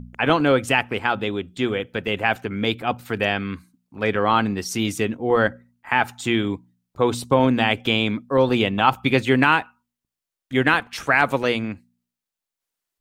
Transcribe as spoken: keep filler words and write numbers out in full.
I don't know exactly how they would do it, but they'd have to make up for them later on in the season or have to postpone that game early enough because you're not you're not traveling